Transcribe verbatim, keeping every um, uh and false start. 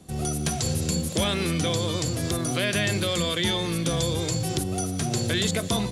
Quando vedendo l'oriundo gli scappò un